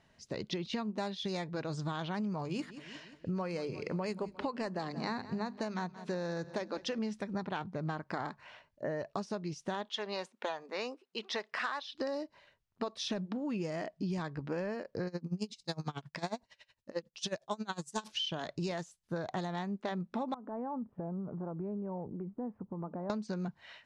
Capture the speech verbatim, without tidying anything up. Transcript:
Czyli ciąg dalszy jakby rozważań moich, mojej, mojego pogadania na temat tego, czym jest tak naprawdę marka osobista, czym jest branding i czy każdy potrzebuje jakby mieć tę markę, czy ona zawsze jest elementem pomagającym w robieniu biznesu, pomagającym